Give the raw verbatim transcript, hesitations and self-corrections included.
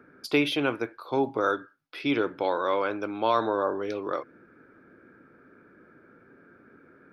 Station of the Coburg-Peterborough and Marmora Railroad.